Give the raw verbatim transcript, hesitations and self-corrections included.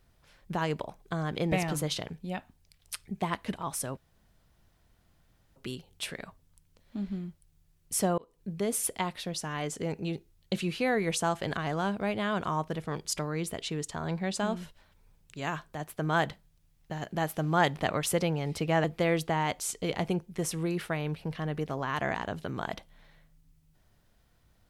valuable um, in Bam. this position. Yep. That could also be true. Mm-hmm. So this exercise, you, if you hear yourself in Isla right now and all the different stories that she was telling herself, mm. yeah, that's the mud. That That's the mud that we're sitting in together. There's that, I think this reframe can kind of be the ladder out of the mud.